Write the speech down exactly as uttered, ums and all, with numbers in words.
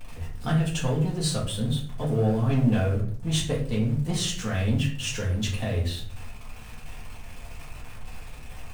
I have told you the substance of all I know respecting this strange, strange case.